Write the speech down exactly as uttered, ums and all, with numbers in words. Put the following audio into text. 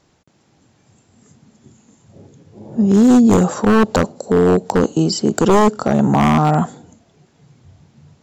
видео фото куклы из игры кальмара